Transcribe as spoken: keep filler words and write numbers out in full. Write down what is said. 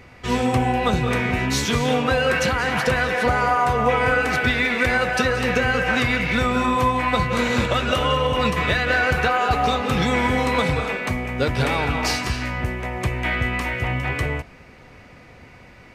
Soon will times their flowers be wrapped in deathly bloom. Alone in a darkened room, the Count